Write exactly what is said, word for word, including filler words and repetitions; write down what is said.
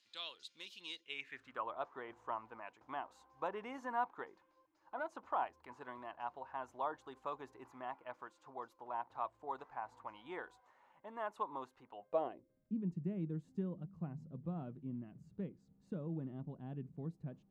dollars, making it a fifty dollar upgrade from the Magic Mouse. But it is an upgrade. I'm not surprised, considering that Apple has largely focused its Mac efforts towards the laptop for the past twenty years, and that's what most people buy. Even today, there's still a class above in that space. So when Apple added Force Touch